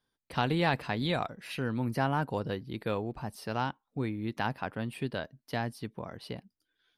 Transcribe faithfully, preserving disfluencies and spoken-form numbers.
卡利亚卡伊尔是孟加拉国的一个乌帕齐拉，位于达卡专区的加济布尔县。